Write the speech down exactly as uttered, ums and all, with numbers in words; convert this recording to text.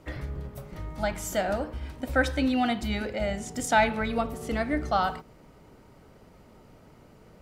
like so. The first thing you want to do is decide where you want the center of your clock.